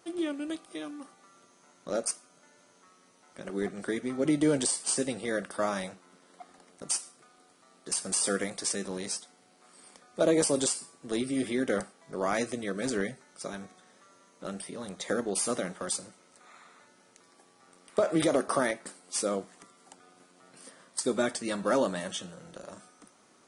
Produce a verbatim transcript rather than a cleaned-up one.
Again and again. Well, that's kind of weird and creepy. What are you doing just sitting here and crying? That's disconcerting, to say the least. But I guess I'll just leave you here to writhe in your misery, because I'm an unfeeling, terrible southern person. But we got our crank, so let's go back to the Umbrella Mansion and uh,